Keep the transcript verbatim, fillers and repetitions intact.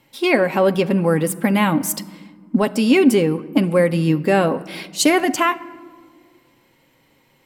Hear how a given word is pronounced. What do you do and where do you go? Share the ta-